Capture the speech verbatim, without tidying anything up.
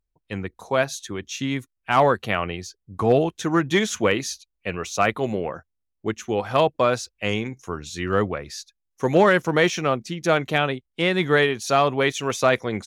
in the quest to achieve our county's goal to reduce waste and recycle more, which will help us aim for zero waste. For more information on Teton County Integrated Solid Waste and Recycling